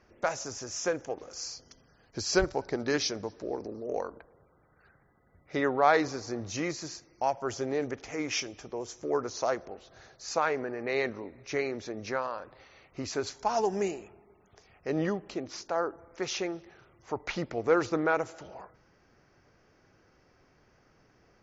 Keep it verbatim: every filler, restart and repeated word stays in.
confesses his sinfulness, his sinful condition before the Lord. He arises and Jesus offers an invitation to those four disciples, Simon and Andrew, James and John. He says, follow me, and you can start fishing for people. There's the metaphor.